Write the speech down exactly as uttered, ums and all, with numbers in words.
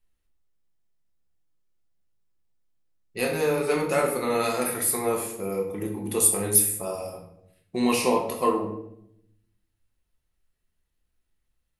يعني زي ما انت عارف ان انا اخر سنه في كليه كمبيوتر ساينس ف ومشروع التخرج.